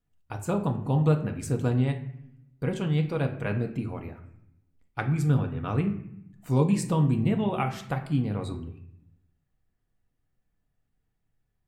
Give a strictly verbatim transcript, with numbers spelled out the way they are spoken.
A celkom kompletné vysvetlenie, prečo niektoré predmety horia. Ak by sme ho nemali, flogiston by nebol až taký nerozumný.